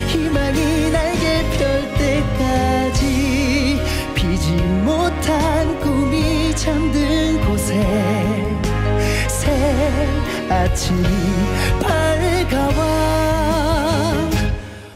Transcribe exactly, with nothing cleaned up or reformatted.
희망이 날개 펼 때까지 피지 못한 꿈이 잠든 곳에 새 아침이 밝아와